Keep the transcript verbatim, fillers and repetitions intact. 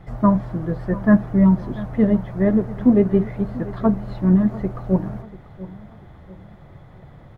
l'existence de cette influence spirituelle, tous les défis traditionnels s'écroulent.